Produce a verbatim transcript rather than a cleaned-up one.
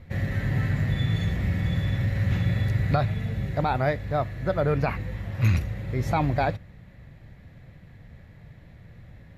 Đây các bạn thấy thấy không? Rất là đơn giản. Thì xong một cái